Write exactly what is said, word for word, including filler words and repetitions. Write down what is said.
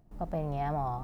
ก็เป็นอย่างเงี้ยหมอ